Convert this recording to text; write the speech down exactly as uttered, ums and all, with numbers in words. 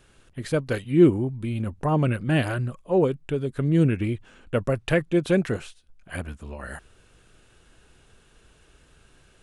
except that you, being a prominent man, owe it to the community to protect its interests," added the lawyer.